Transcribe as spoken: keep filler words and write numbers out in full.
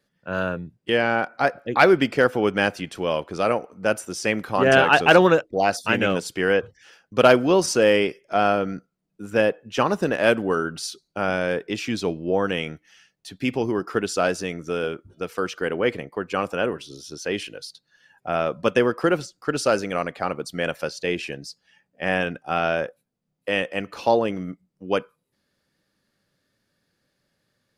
Um, yeah, I, I would be careful with Matthew twelve because I don't. That's the same context. Yeah, I, I don't want to blaspheme the Spirit, but I will say um, that Jonathan Edwards uh, issues a warning to people who are criticizing the the First Great Awakening. Of course, Jonathan Edwards is a cessationist, uh, but they were criti- criticizing it on account of its manifestations and uh, and, and calling what